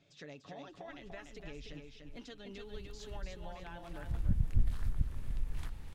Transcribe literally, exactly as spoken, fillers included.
Yesterday, calling for an investigation into the newly sworn-in Long Island